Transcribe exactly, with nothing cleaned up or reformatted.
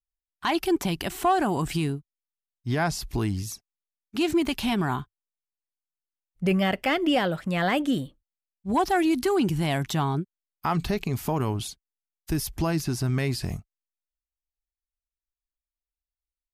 I can take a photo of you. Yes, please. Give me the camera. Dengarkan dialognya lagi. What are you doing there, John? I'm taking photos. This place is amazing.